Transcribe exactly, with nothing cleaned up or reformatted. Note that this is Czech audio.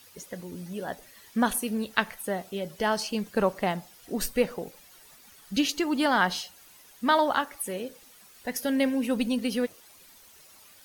s tebou sdílet. Masivní akce je dalším krokem k úspěchu. Když ty uděláš malou akci, tak to nemůžou být nikdy život.